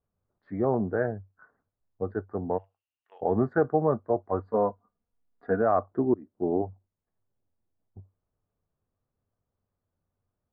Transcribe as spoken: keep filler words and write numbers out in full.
지겨운데 어쨌든 뭐 어느새 보면 또 벌써 제대 앞두고 있고